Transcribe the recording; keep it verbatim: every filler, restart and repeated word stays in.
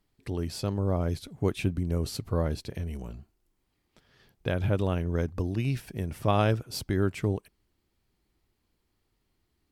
summarized what should be no surprise to anyone. That headline read, "Belief in Five Spiritual